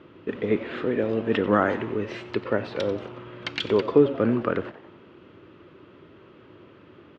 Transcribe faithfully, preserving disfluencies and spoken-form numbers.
A freight elevator ride with the press of the door close button, but of